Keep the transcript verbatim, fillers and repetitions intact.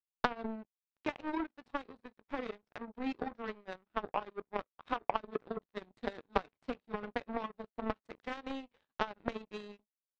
um, getting all of the titles of the poems and reordering them how I would want, how I would order them to like take you on a bit more of a thematic journey. Uh, maybe